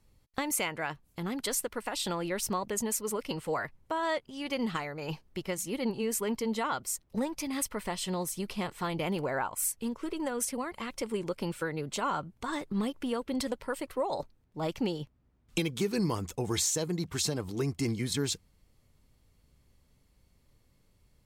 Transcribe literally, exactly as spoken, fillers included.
I'm Sandra, and I'm just the professional your small business was looking for. But you didn't hire me because you didn't use LinkedIn Jobs. LinkedIn has professionals you can't find anywhere else, including those who aren't actively looking for a new job, but might be open to the perfect role, like me. In a given month, over seventy percent of LinkedIn users